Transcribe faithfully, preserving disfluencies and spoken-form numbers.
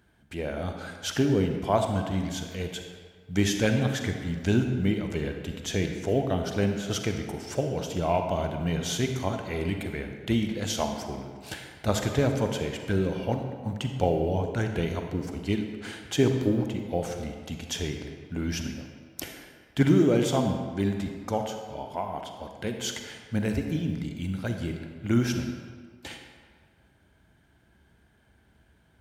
Bjerre skriver i en pressemeddelelse, at hvis Danmark skal blive ved med at være et digitalt foregangsland, så skal vi gå forrest i arbejdet med at sikre, at alle kan være en del af samfundet. Der skal derfor tages bedre hånd om de borgere, der i dag har brug for hjælp til at bruge de offentlige digitale løsninger. Det lyder jo alt sammen vældig godt og rart og dansk, men er det egentlig en reel løsning?